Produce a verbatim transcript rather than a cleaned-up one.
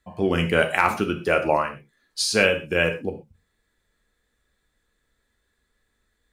Pelinka, after the deadline, said that